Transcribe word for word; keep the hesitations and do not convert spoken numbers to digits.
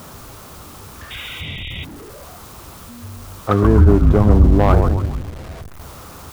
I really don't like